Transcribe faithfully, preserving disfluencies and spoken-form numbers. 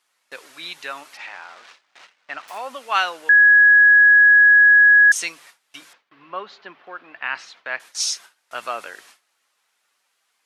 that we don't have, and all the while we're missing the most important aspects of others.